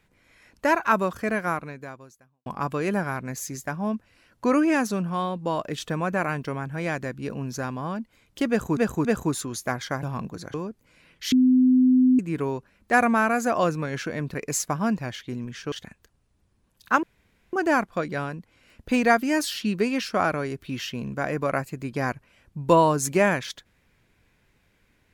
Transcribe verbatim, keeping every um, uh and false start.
در اواخر قرن دوازدهم و اوایل قرن سیزدهم گروهی از اونها با اجتماع در انجمن‌های ادبی اون زمان که به خود به خصوص در شهر اصفهان گذاشته شد، شیعری رو در معرض آزمایش و امتحان اصفهان تشکیل می‌شدند. اما در پایان پیروی از شیوه شعرای پیشین و عبارت دیگر بازگشت